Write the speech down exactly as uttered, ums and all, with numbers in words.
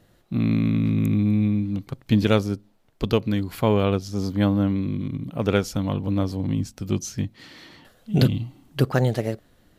mm, pod pięć razy podobnej uchwały, ale ze zmienionym adresem albo nazwą instytucji. I... Do, dokładnie tak jak